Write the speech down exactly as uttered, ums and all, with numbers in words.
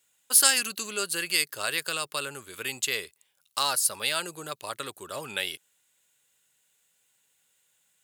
వ్యవసాయ ఋతువులో జరిగే కార్యకలాపాలను వివరించే ఆ సమయానుగుణ పాటలు కూడా ఉన్నాయి.